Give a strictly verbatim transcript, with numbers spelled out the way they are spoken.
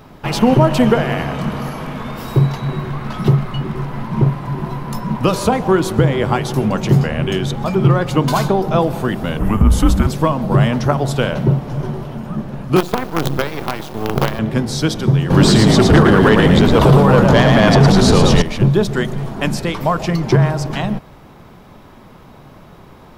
High school marching band. The Cypress Bay High School Marching Band is under the direction of Michael L. Friedman with assistance from Brian Travelstead. The Cypress Bay High School Band consistently receives superior ratings in the Florida Bandmasters Association District and State Marching, Jazz, and